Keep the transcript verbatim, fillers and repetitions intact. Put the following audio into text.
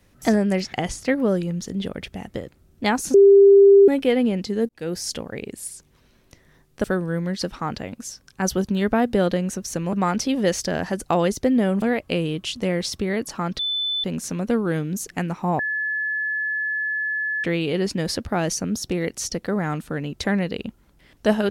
And then there's Esther Williams and George Babbitt. Now, so getting into the ghost stories. The for rumors of hauntings. As with nearby buildings of similar, Monte Vista has always been known for its age. There are spirits haunting some of the rooms and the hall. It is no surprise some spirits stick around for an eternity. The